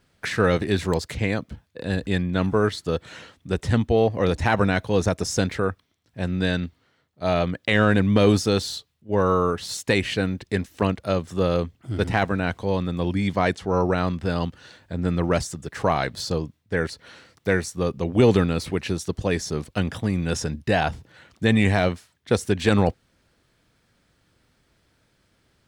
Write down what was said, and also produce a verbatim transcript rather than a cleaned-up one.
of Israel's camp in Numbers. The the temple or the tabernacle is at the center, and then um, Aaron and Moses were stationed in front of the mm-hmm. the tabernacle, and then the Levites were around them, and then the rest of the tribes. So there's there's the, the wilderness, which is the place of uncleanness and death. Then you have just the general